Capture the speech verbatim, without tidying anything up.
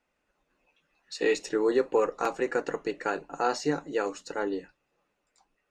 Se distribuye por África tropical, Asia y Australia.